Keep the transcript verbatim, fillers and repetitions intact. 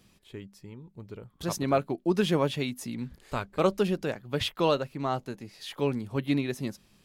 Udržovačejícím? Udr. Přesně, Marku, udržovačejícím. Tak. Protože to jak ve škole, taky máte ty školní hodiny, kde se něco